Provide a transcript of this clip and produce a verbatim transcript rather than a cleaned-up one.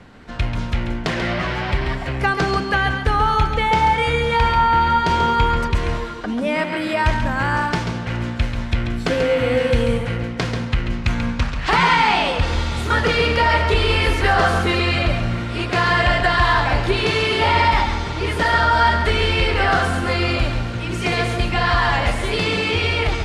Кому-то долгий лед, а мне приятно. Эй, hey! Смотри, какие звезды и города какие, и золотые весны, и все снега России.